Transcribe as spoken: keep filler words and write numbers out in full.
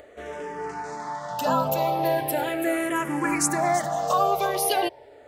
Counting the time that I've wasted over so